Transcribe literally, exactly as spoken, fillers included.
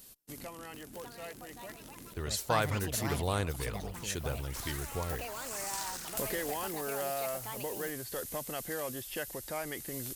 Be coming around your port side pretty quick. There is five hundred feet of line available, should that length be required. Okay, Juan, we're uh, about ready to start pumping up here. I'll just check what time, make things